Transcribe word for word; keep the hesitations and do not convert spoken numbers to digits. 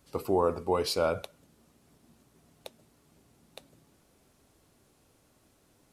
before, the boy said.